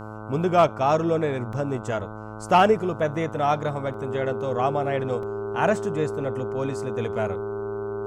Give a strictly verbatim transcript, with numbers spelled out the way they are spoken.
ముందుగా కారులోనే నిర్బంధించారు. స్థానికులు పెద్ద ఎత్తున ఆగ్రహం వ్యక్తం చేయడంతో రామానాయుడును అరెస్టు చేస్తున్నట్లు పోలీసులు తెలిపారు.